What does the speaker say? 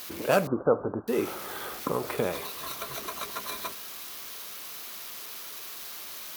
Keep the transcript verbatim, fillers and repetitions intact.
That'd be something to see. Okay.